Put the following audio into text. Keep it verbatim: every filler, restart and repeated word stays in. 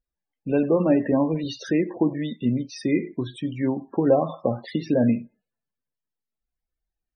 L'album a été enregistré, produit et mixé au studio Polar par Chris Laney.